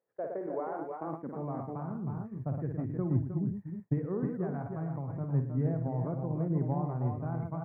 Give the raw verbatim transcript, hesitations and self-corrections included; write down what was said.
tout à fait louable. Je pense que pour leurs fans, parce que c'est ça aussi, c'est eux qui, à la fin, consomment le billet, vont retourner les voir dans les salles. Je pense